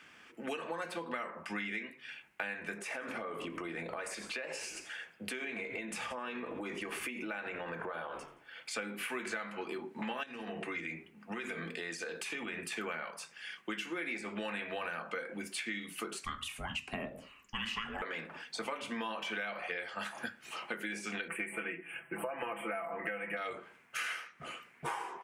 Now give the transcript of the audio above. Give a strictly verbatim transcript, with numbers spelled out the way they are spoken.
When, when I talk about breathing and the tempo of your breathing, I suggest doing it in time with your feet landing on the ground. So, for example, it, my normal breathing rhythm is a two in, two out, which really is a one in, one out, but with two footsteps for each pair. I mean, so if I just march it out here, hopefully this doesn't look too silly, but if I march it out, I'm going to go